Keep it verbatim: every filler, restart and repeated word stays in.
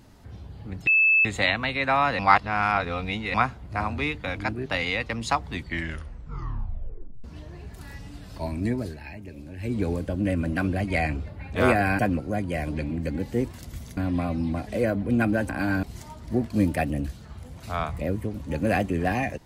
mình chia sẻ mấy cái đó để ngoài rồi nghĩ vậy má, ta không biết cách tỉa chăm sóc thì kìa. Còn nếu mà lại đừng thấy dù ở trong đây mình năm lá vàng, yeah. Canh một lá vàng đừng đừng có tiếc mà mà, mà ấy năm lá à, vuốt nguyên cành này, à. Kéo xuống đừng có lại từ lá.